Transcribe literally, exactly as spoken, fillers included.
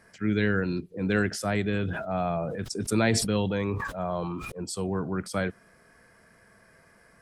through there, and and they're excited. Uh, it's it's a nice building, um, and so we're we're excited.